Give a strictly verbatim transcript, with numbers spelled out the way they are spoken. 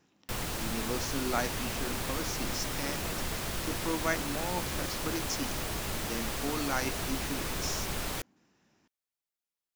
Universal life insurance policies tend to provide more flexibility than whole life insurance.